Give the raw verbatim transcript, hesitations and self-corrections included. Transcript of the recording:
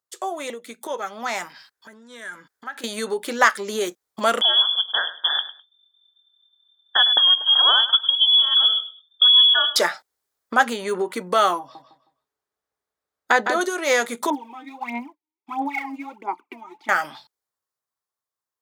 owilo kikopo angwen manyen ma kiyubo ki lak lyec mar cha ma kiyubo ki bao. Adoc oryeyo kikopo magi weng ma wenggi odok tung acam.